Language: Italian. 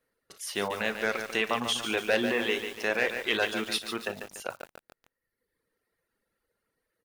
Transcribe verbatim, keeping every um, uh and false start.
vertevano sulle belle lettere e la giurisprudenza.